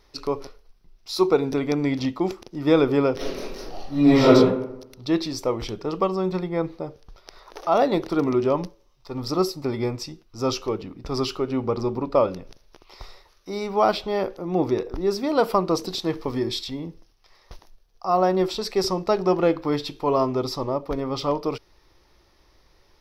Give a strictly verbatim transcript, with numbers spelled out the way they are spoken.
super inteligentnych dzików i wiele, wiele innych rzeczy. Dzieci stały się też bardzo inteligentne, ale niektórym ludziom ten wzrost inteligencji zaszkodził i to zaszkodził bardzo brutalnie. I właśnie mówię, jest wiele fantastycznych powieści, ale nie wszystkie są tak dobre jak powieści Paula Andersona, ponieważ autor